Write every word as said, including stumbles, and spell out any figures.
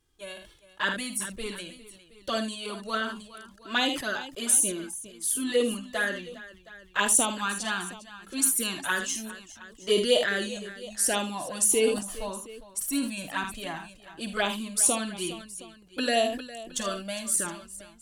Abedi Tony Yeboah, Michael Essien, Sule Muntari, Asamoah Christian Aju, Dede Ayi, Samuel Osei-Ufo, Stephen Appiah, Ibrahim Sunday, Blair John Mensah,